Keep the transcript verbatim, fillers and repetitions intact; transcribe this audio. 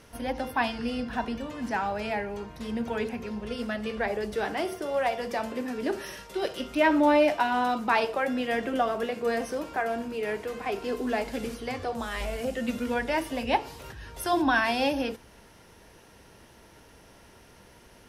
আছিলে তো ফাইনালি ভাবিলো যাওৱে আৰু কিনো কৰি থাকিম বুলি ইমান দিন ৰাইডত যোৱা নাই সো ৰাইডত যাম বুলি ভাবিলো তো এতিয়া মই বাইকৰ মিৰৰটো লগাবলৈ গৈ আছো কাৰণ মিৰৰটো ভাইটিয়ে উলাই থৈ দিছিলে তো মায়ে হেতু ডিব্ৰুগড়তে আছিলেগে সো মায়ে হে